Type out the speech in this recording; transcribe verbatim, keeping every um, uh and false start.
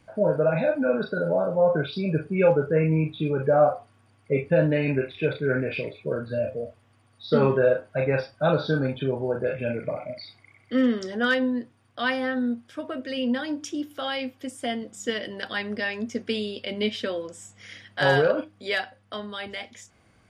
point. But I have noticed that a lot of authors seem to feel that they need to adopt a pen name that's just their initials, for example, so mm. that, I guess, I'm assuming to avoid that gender bias. Mm, and I'm, I am probably ninety-five percent certain that I'm going to be initials. Uh, oh, really? Yeah, on my next